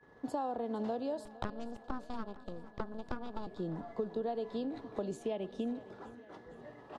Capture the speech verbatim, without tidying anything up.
Antza horren ondorioz, administrazioarekin, komunikabideekin, kulturarekin, poliziarekin,